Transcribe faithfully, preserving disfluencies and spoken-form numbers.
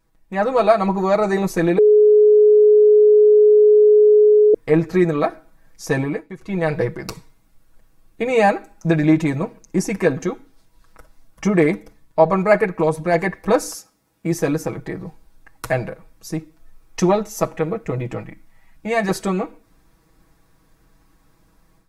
ഇനി അതുമല്ല നമുക്ക് വേറെ ഏതെങ്കിലും സെല്ലിൽ എൽ ത്രീ എന്നുള്ള സെല്ലിൽ ഫിഫ്റ്റീൻ ഞാൻ ടൈപ്പ് ചെയ്തു. ഇനി ഞാൻ ഇത് ഡിലീറ്റ് ചെയ്യുന്നു. Is equal to today open bracket close bracket plus ഈ സെല്ല് സെലക്ട് ചെയ്തു. Enter. C twelfth September twenty twenty. ഇനി ഞാൻ ജസ്റ്റ് ഒന്ന്